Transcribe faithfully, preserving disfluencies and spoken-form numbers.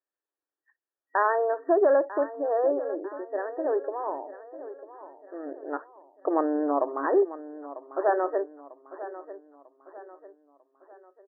Ay, no sé, yo lo escuché y sinceramente lo vi como, mm, no, como normal, o sea, no sé, o sea, no sé, o sea, no sé, o sea, no sé.